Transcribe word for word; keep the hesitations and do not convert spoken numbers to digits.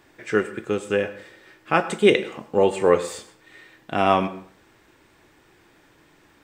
manufacturers because they're hard to get, Rolls-Royce. Um,